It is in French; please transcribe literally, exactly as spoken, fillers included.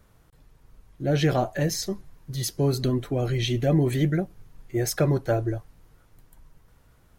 L'Agera S dispose d'un toit rigide amovible et escamotable.